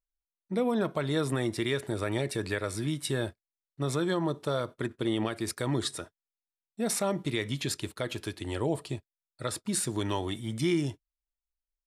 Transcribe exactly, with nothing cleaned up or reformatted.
Довольно полезное и интересное занятие для развития, назовем это предпринимательская мышца. Я сам периодически в качестве тренировки расписываю новые идеи,